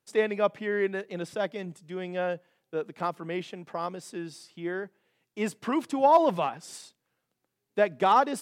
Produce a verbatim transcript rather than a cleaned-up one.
standing up here in a, in a second, doing a, the, the confirmation promises here, is proof to all of us that God is